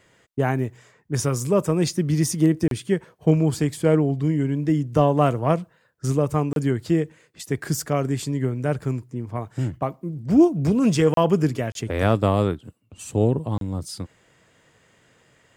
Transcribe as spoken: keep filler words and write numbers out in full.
Yani mesela Zlatan'a işte birisi gelip demiş ki homoseksüel olduğu yönünde iddialar var. Zlatan da diyor ki işte kız kardeşini gönder kanıtlayayım falan. Hı. Bak bu bunun cevabıdır gerçekten. Veya daha da sor anlatsın.